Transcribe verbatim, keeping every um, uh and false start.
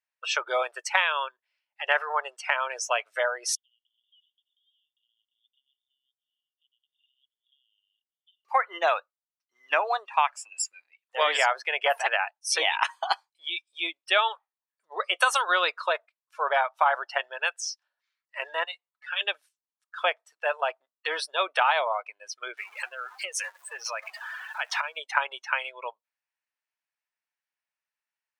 she'll go into town, and everyone in town is like very. Important note: no one talks in this movie. There's, well, yeah, I was going to get to that. So yeah, you you don't. It doesn't really click for about five or ten minutes, and then it kind of clicked that like there's no dialogue in this movie, and there isn't. There's like a tiny, tiny, tiny little.